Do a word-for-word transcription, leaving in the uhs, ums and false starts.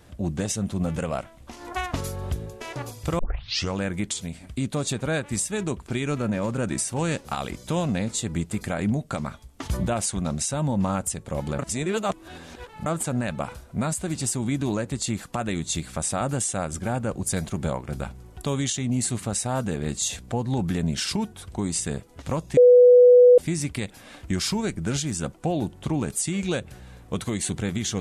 u desantu na Drvar. Alergični. I to će trajati sve dok priroda ne odradi svoje, ali to neće biti kraj mukama. Da su nam samo mace problem. Pravca neba nastavit će se u vidu letećih padajućih fasada sa zgrada u centru Beograda. To više i nisu fasade, već podlubljeni šut koji se protiv fizike još uvek drži za polutrule cigle, od kojih su pre više